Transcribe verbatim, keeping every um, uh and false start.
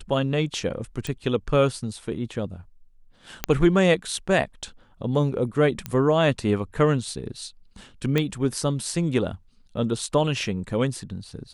by nature of particular persons for each other. But we may expect, among a great variety of occurrences, to meet with some singular and astonishing coincidences.